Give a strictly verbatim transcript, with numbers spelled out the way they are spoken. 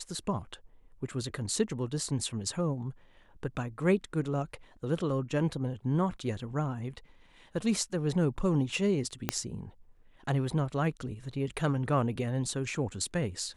the spot, which was a considerable distance from his home, but by great good luck the little old gentleman had not yet arrived. At least there was no pony chaise to be seen, and it was not likely that he had come and gone again in so short a space.